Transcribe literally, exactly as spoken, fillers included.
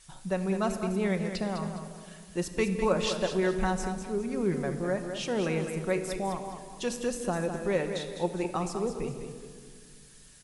Then we must be nearing the town. This big bush that we are passing through, you remember it, surely it's the great swamp, just this side of the bridge, over the Ossawippi.